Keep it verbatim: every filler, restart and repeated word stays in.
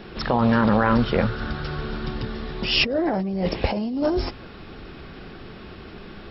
what's going on around you. Sure, I mean, it's painless.